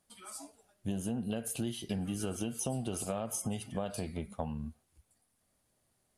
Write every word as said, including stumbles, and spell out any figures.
Wir sind letztlich in dieser Sitzung des Rats nicht weitergekommen.